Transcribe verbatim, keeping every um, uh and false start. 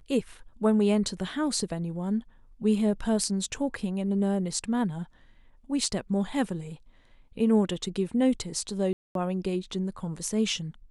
If, when we enter the house of anyone, we hear persons talking in an earnest manner, we step more heavily, in order to give notice to those who are engaged in the conversation.